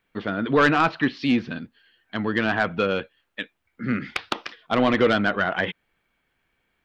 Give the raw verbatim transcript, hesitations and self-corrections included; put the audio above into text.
We're fine. We're in Oscar season, and we're gonna have the. I don't want to go down that route. I